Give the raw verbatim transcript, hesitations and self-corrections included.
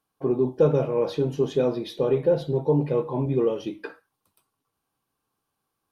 Producte de relacions socials històriques no com quelcom biològic.